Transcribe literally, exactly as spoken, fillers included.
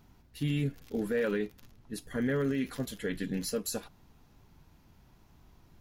P. ovale is primarily concentrated in sub-Saharan